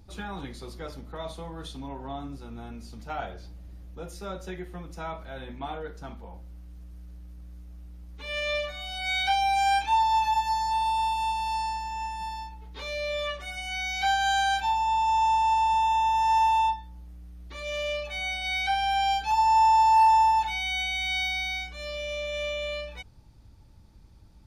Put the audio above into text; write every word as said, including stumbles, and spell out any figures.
Challenging, so it's got some crossovers, some little runs, and then some ties. Let's uh, take it from the top at a moderate tempo.